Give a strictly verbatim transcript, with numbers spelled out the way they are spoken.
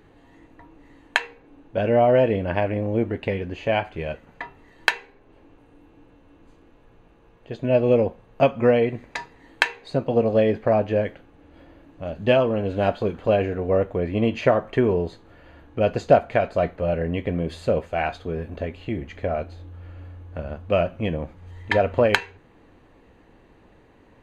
Better already, and I haven't even lubricated the shaft yet. Just another little upgrade. Simple little lathe project. Uh, Delrin is an absolute pleasure to work with. You need sharp tools, but the stuff cuts like butter, and you can move so fast with it and take huge cuts. Uh, but, you know, you got to play